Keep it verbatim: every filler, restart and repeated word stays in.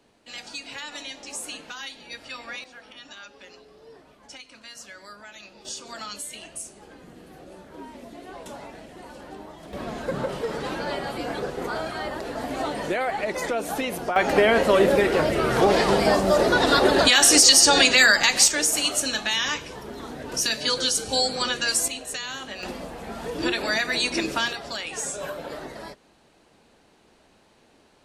And if you have an empty seat by you, if you'll raise your hand up and take a visitor, we're running short on seats. There are extra seats back there, so if they can... Yasis just told me there are extra seats in the back, so if you'll just pull one of those seats out and put it wherever you can find a place.